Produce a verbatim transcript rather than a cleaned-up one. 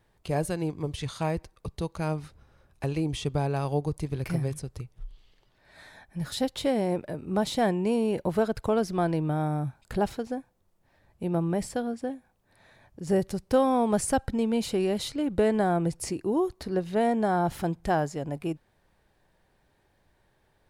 כי אז אני ממשיכה את אותו קו אלים שבא להרוג אותי ולקבץ אותי. אני חושבת שמה שאני עוברת כל הזמן עם הקלף הזה, עם המסר הזה, זה את אותו מסע פנימי שיש לי בין המציאות לבין הפנטזיה, נגיד.